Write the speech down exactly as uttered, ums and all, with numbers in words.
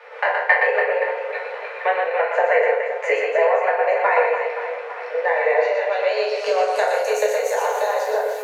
อันนี้มันมันมันใส่สีแปลว่ามันไม่ไปไหนแล้วใช่ไหมมันไม่ย้อนกลับไปที่ใส่สะอาดได้ใช่ไหม